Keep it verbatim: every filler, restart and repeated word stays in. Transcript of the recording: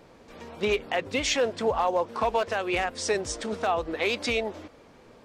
The addition to our Kubota we have since two thousand eighteen